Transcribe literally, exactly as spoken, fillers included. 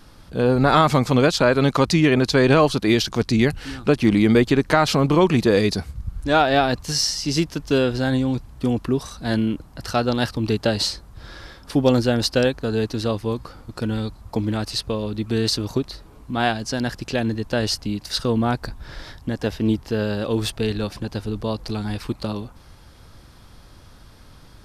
Uh, na aanvang van de wedstrijd en een kwartier in de tweede helft, het eerste kwartier, ja. dat jullie een beetje de kaas van het brood lieten eten. Ja, ja het is, je ziet dat uh, we zijn een jonge, jonge ploeg en het gaat dan echt om details. Voetballen zijn we sterk, dat weten we zelf ook. We kunnen combinatiespel, die beheersen we goed. Maar ja, het zijn echt die kleine details die het verschil maken. Net even niet uh, overspelen of net even de bal te lang aan je voet houden.